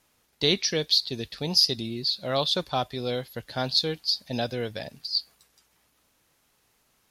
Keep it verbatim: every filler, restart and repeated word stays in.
Day trips to the Twin Cities are also popular for concerts and other events.